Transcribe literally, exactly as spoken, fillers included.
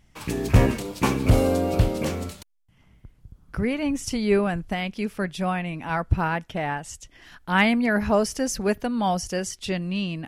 Greetings to you and thank you for joining our podcast. I am your hostess with the mostest, Janine